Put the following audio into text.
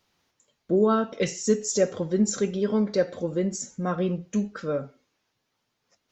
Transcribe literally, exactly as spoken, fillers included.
Boac ist Sitz der Provinzregierung der Provinz Marinduque.